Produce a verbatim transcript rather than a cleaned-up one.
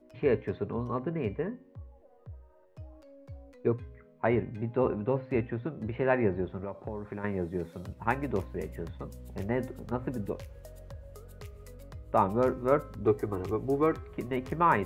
şey açıyorsun. Onun adı neydi? Yok. Hayır. Bir do- dosya açıyorsun. Bir şeyler yazıyorsun. Rapor falan yazıyorsun. Hangi dosyayı açıyorsun? E ne, nasıl bir do- Tamam. Word, Word dokümanı. Bu Word ne, kime ait